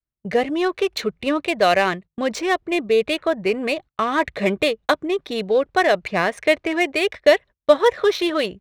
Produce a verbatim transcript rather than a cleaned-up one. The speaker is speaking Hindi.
गर्मियों की छुट्टियों के दौरान मुझे अपने बेटे को दिन में आठ घंटे अपने कीबोर्ड पर अभ्यास करते हुए देखकर बहुत खुशी हुई।